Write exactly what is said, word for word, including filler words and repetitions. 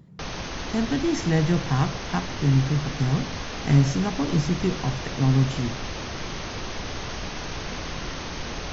Tampines Leisure Park, Park twenty-two Hotel, and Singapore Institute of Technology.